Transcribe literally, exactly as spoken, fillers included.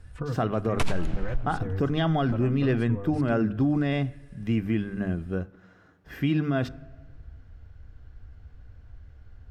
Salvador Dalì. Ma torniamo al duemilaventuno e al Dune di Villeneuve, film